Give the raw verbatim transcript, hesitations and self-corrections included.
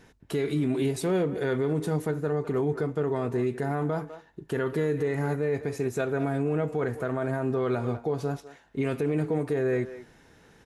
Que, y, y eso eh, veo muchas ofertas de trabajo que lo buscan, pero cuando te dedicas a ambas, creo que dejas de especializarte más en una por estar manejando las dos cosas y no terminas como que de